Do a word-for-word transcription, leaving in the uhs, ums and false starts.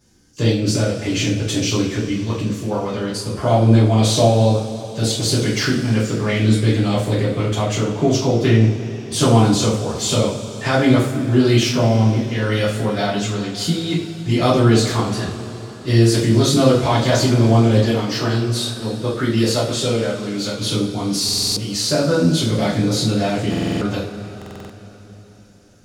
things that a patient potentially could be looking for, whether it's the problem they want to solve, the specific treatment if the brain is big enough, like a Botox or a cool sculpting, so on and so forth. So having a really strong area for that is really key. The other is content. Is if you listen to other podcasts, even the one that I did on trends, the, the previous episode, I believe it was episode one seventy-seven, so go back and listen to that if you heard that.